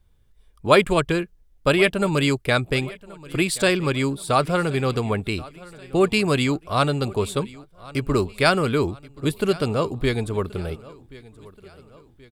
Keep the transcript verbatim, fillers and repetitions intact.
White water, పర్యటనం మరియు camping, freestyle మరియు సాధారణ వినోదం వంటి పోటీ మరియు ఆనందం కోసం ఇప్పుడు క్యానోలు విస్తృతంగా ఉపయోగించబడుతున్నాయి.